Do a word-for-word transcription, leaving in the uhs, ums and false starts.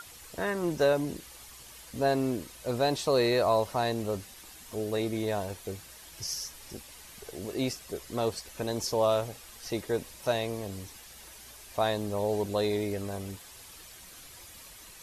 And um, then eventually I'll find the, the lady on the, the, the eastmost peninsula secret thing, and find the old lady, and then